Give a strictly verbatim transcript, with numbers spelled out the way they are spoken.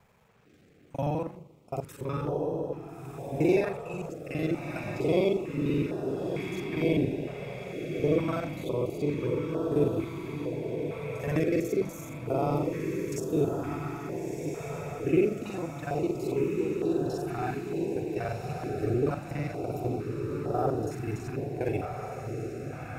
or atau there is an agent need in human social analysis the print औपचारिक स्वरूपों स्थान की प्रत्याशी की जरूरत है और विश्लेषण करें।